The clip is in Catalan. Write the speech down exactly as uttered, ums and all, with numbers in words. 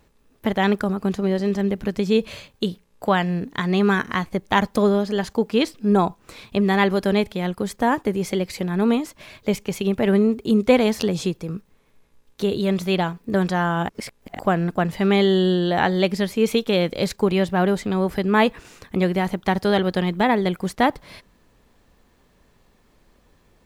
Per tant, com a consumidors ens hem de protegir i quan anem a acceptar totes les cookies, no. Hem d'anar al botonet que hi ha al costat de dir seleccionar només les que siguin per un interès legítim. Que, i ens dirà, doncs, uh, quan, quan fem l'exercici, que és curiós veure-ho si no ho heu fet mai, en lloc d'acceptar tot el botonet verd, el del costat,